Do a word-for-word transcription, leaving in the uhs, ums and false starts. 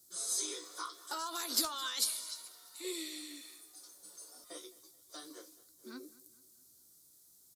Oh my god! Hey, Thunder. Hmm?